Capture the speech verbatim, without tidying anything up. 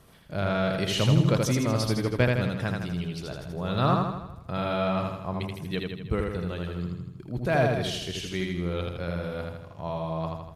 Uh, és a munka címe az pedig a Batman Continues lett volna, uh, amit ugye Burton nagyon utált, és, és végül uh, a